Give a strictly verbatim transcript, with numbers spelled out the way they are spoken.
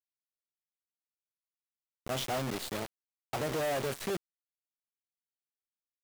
Wahrscheinlich, ja. Aber der, der Film